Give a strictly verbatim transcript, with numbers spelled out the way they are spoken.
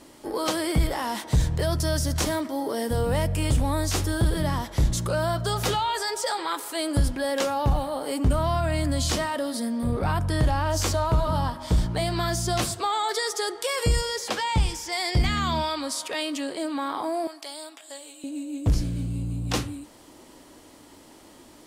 Would I built us a temple where the wreckage once stood? I scrubbed the floors until my fingers bled raw, ignoring the shadows and the rot that I saw. I made myself small just to give you the space, and now I'm a stranger in my own damn place.